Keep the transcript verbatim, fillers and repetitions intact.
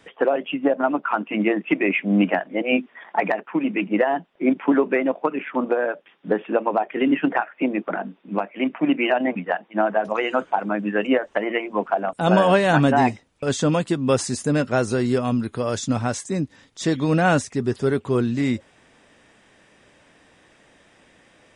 اصطلاح چیزی به نام کانتینجنسی بهشون میگن، یعنی اگر پولی بگیرن این پولو بین خودشون به به اصطلاح موکلینشون تقسیم میکنن. موکلین پولی به اینا نمیدن، اینا در واقع اینا سرمایه‌گذاری از طریق این وکلا. اما آقای احمدی، شما که با سیستم قضایی آمریکا آشنا هستین، چگونه است که به طور کلی